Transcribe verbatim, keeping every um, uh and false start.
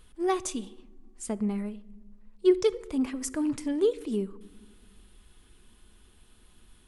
"Letty," said Mary, "you didn't think I was going to leave you."